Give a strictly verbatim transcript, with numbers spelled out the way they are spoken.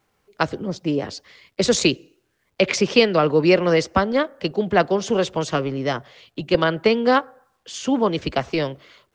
hace unos días. Eso sí, exigiendo al Gobierno de España que cumpla con su responsabilidad y que mantenga su bonificación,